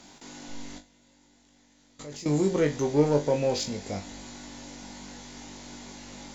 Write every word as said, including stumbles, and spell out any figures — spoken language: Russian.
хочу выбрать другого помощника